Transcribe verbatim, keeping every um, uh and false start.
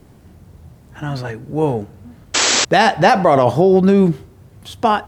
And I was like, whoa. That, that brought a whole new spot